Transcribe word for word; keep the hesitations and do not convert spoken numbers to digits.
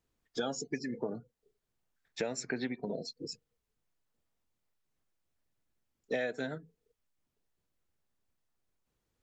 Can sıkıcı bir konu. Can sıkıcı bir konu açıkçası. Evet. Hı.